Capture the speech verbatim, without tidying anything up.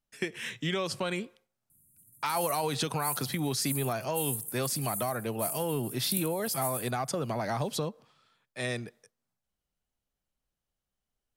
You know what's funny? I would always joke around because people will see me like, oh, they'll see my daughter. They'll be like, oh, is she yours? I'll, and I'll tell them, I'm like, I hope so. And